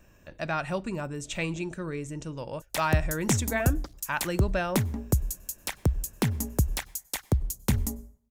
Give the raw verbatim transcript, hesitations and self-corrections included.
about helping others changing careers into law via her Instagram, at LegalBelle,